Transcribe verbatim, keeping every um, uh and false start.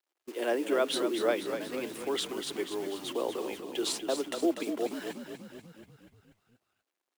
And I think you're absolutely right. I think enforcement is a big role as well, that we just haven't told people